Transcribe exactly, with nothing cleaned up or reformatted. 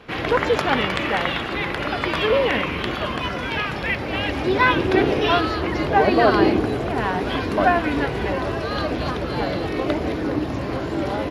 Tottie's running today. Tottie's brilliant. You like Toottie? Oh, she's very nice. Yeah, she's very lovely.